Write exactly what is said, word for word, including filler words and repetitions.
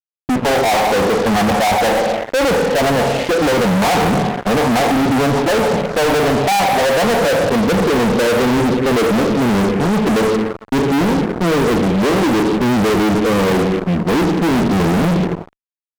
people are focusing on the fact that it is spending a shitload of money and it might lead to inflation. So that in fact, while Democrats convicted and says they need to spend as much money as possible, if you feel as really as thing that is a wasting money,